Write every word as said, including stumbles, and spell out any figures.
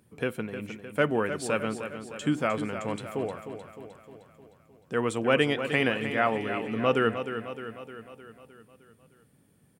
Epiphany, February the seventh, two thousand twenty-four. There was a wedding at Cana in Galilee, and the mother of